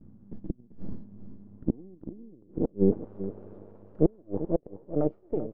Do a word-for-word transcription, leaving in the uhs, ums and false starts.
I think